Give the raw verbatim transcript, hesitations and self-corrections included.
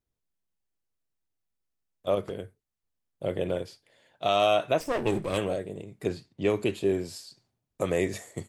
Okay. Okay, nice. Uh, that's not really bandwagoning because Jokic is amazing.